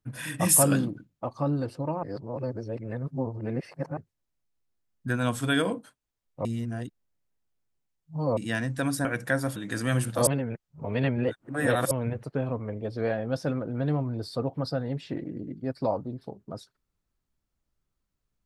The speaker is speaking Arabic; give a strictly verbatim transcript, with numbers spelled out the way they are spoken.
ايه السؤال؟ أقل أقل سرعة يظهر زي النور لليف كده. ده انا المفروض اجاوب؟ يعني اه. يعني انت مثلا بعد كذا في الجاذبيه مش اه بتاثر؟ مينيمم ومينيمم يتغير على ان انت تهرب من الجاذبيه، يعني مثلا المينيمم اللي الصاروخ مثلا يمشي يطلع بيه لفوق مثلا.